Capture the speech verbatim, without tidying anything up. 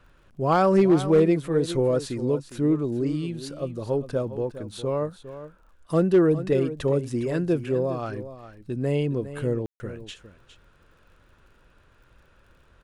While he was waiting for his horse, he looked through the leaves of the hotel book and saw, under a date towards the end of July, the name of Colonel Trench.